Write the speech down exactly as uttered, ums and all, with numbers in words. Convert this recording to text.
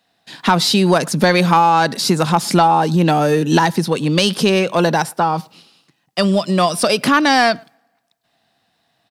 how she works very hard. She's a hustler, you know, life is what you make it, all of that stuff and whatnot. So it kind of,